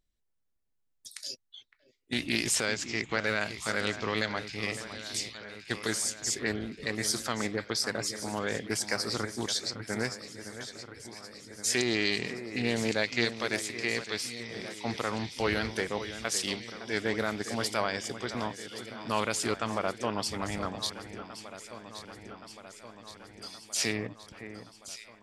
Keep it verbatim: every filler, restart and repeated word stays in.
Y, y sabes que cuál era, cuál era el problema, que, que pues él, él y su familia pues era así como de, de escasos recursos, ¿entendés? Sí, y mira que parece que pues comprar un pollo entero así de, de grande como estaba ese, pues no, no habrá sido tan barato, nos imaginamos. Sí.